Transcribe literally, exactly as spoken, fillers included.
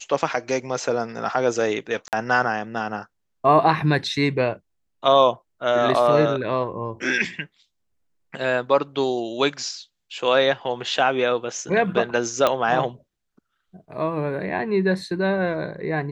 مصطفى حجاج مثلا، حاجه زي بتاع النعنع يا منعنع. اه احمد شيبة. اه, آه, آه, الستايل اه اه. آه برضو ويجز شويه، هو مش شعبي قوي بس وهي بقى بنلزقه اه معاهم. اه يعني ده ده يعني